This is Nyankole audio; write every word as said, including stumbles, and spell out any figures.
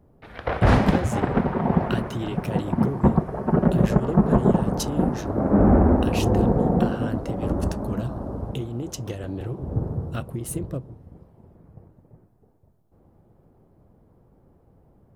Omukazi ataire karindazi ajwaire empare ya kyenju ashutami aha ntebe erikutukura eine ekigaramiro akwaitse empapura